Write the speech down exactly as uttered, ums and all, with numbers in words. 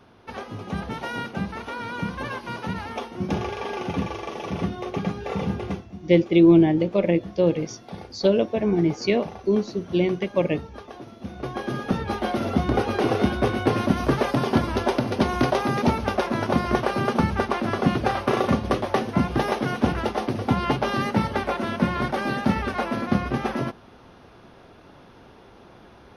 Del Tribunal de Correctores solo permaneció un suplente corrector.